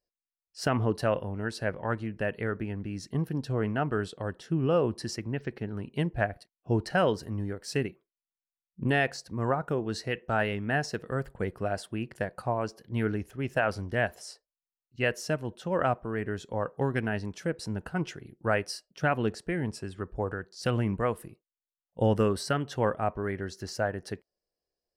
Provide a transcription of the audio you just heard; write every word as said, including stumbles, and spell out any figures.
Some hotel owners have argued that Airbnb's inventory numbers are too low to significantly impact hotels in New York City. Next, Morocco was hit by a massive earthquake last week that caused nearly three thousand deaths. Yet several tour operators are organizing trips in the country, writes Travel Experiences reporter Celine Brophy. Although some tour operators decided to